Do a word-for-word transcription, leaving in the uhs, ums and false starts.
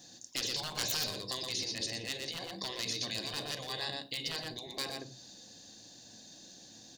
Estuvo casado, aunque sin descendencia, con la historiadora peruana Ella Dunbar.